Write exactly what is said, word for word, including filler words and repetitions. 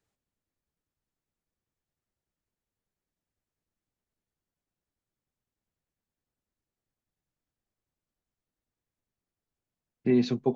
Sí, es un poco